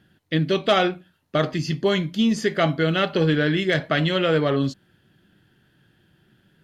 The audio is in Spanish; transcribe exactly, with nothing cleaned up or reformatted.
En total, participó en quince campeonatos de la Liga Española de Baloncesto.